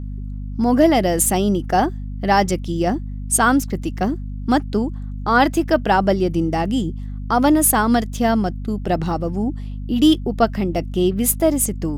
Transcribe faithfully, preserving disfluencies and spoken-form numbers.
ಮೊಘಲರ ಸೈನಿಕ, ರಾಜಕೀಯ, ಸಾಂಸ್ಕೃತಿಕ ಮತ್ತು ಆರ್ಥಿಕ ಪ್ರಾಬಲ್ಯದಿಂದಾಗಿ ಅವನ ಸಾಮರ್ಥ್ಯ ಮತ್ತು ಪ್ರಭಾವವು ಇಡೀ ಉಪಖಂಡಕ್ಕೆ ವಿಸ್ತರಿಸಿತು.